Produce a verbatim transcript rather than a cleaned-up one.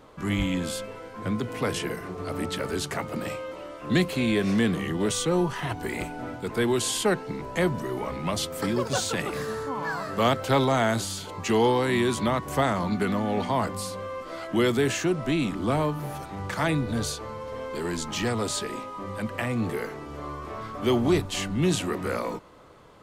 breeze, and the pleasure of each other's company. Mickey and Minnie were so happy that they were certain everyone must feel the same. But alas, joy is not found in all hearts. Where there should be love and kindness, there is jealousy and anger. The witch Mizrabel